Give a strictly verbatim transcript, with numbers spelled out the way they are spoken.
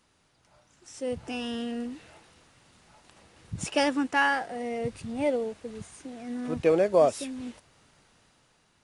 Você tem... Você quer levantar é, dinheiro ou coisa assim? Não... Pro teu negócio. Assim,